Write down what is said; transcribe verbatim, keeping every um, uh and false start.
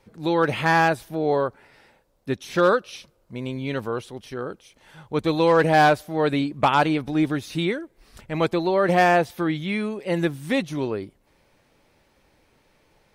Lord has for the church, meaning universal church, what the Lord has for the body of believers here, and what the Lord has for you individually.